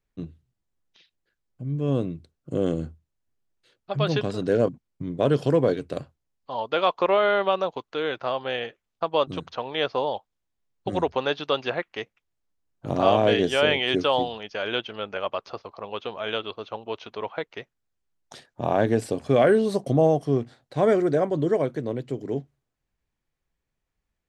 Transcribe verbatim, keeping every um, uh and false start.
음. 한번 어 한번 한번 가서 실토, 내가 음, 말을 걸어봐야겠다. 어, 내가 그럴 만한 곳들 다음에 한번 응, 쭉 정리해서 톡으로 응. 보내주던지 할게. 아, 다음에 알겠어. 여행 오케이, 오케이. 일정 이제 알려주면 내가 맞춰서 그런 거 좀 알려줘서 정보 주도록 할게. 아, 알겠어. 그 알려줘서 고마워. 그 다음에 그리고 내가 한번 노력할게 너네 쪽으로.